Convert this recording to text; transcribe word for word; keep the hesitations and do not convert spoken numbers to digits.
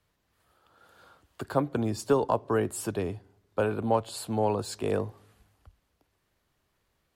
The company still operates today, but at a much smaller scale.